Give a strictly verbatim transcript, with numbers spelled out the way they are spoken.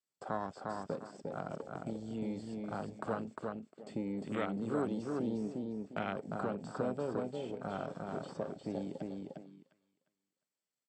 task that uh, we use uh, Grunt Grunt to run. You've already seen uh, Grunt server, which, uh, which sets the